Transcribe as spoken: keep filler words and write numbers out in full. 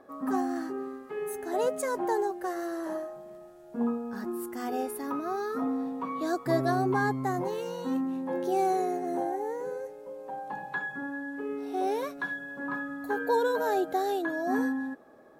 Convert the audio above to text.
疲れちゃったのか。お疲れ様。よく頑張ったね。ぎゅー。え？心が痛いの？